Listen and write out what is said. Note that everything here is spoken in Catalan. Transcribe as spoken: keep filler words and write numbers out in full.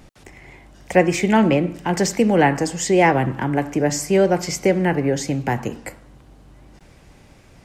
Tradicionalment, els estimulants s'associaven amb l'activació del sistema nerviós simpàtic.